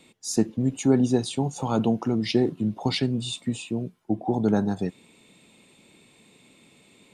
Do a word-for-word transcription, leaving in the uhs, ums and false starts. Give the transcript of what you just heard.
Cette mutualisation fera donc l'objet d'une prochaine discussion au cours de la navette.